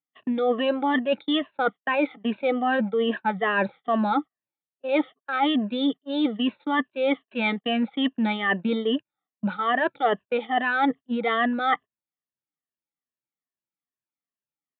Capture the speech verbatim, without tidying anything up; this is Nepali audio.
नोभेम्बरदेखि सत्ताइस डिसेम्बर दुई हजारसम्म एफआइडिई विश्व चेस च्याम्पियनसिप नयाँ दिल्ली, भारत र तेहरान, इरानमा